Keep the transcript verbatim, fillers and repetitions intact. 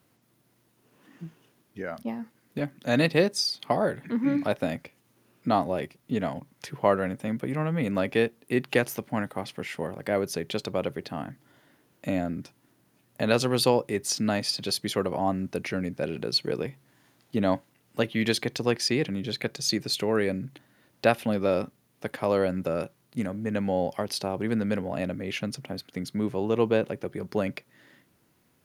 Yeah. Yeah. Yeah. And it hits hard, mm-hmm. I think. Not like, you know, too hard or anything, but you know what I mean? Like, it, it gets the point across for sure. Like, I would say just about every time. And and as a result, it's nice to just be sort of on the journey that it is, really. You know? Like, you just get to, like, see it, and you just get to see the story, and definitely the, the color and the, you know, minimal art style, but even the minimal animation. Sometimes things move a little bit, like there'll be a blink